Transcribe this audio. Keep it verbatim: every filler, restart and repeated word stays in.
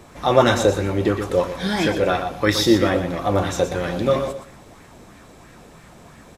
天橋立の魅力と、はい、それから美味しいワインの天橋立ワインの